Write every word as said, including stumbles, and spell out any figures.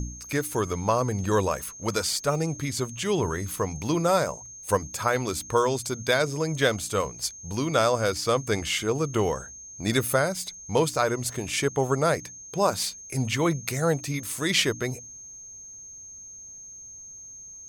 Gift for the mom in your life with a stunning piece of jewelry from Blue Nile. From timeless pearls to dazzling gemstones, Blue Nile has something she'll adore. Need it fast? Most items can ship overnight. Plus, enjoy guaranteed free shipping